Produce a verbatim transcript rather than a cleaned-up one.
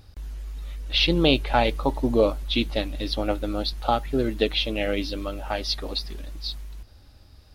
The Shinmeikai Kokugo Jiten is one of the most popular dictionaries among high school students.